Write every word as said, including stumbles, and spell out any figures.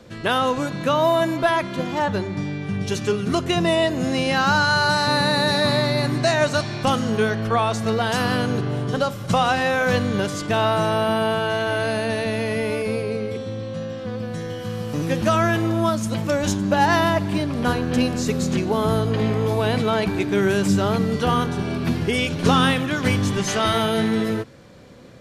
Now we're going back to heaven just to look him in the eye. And there's a thunder across the land and a fire in the sky. Gagarin was the first back in nineteen sixty-one, when like Icarus undaunted he climbed to reach the sun.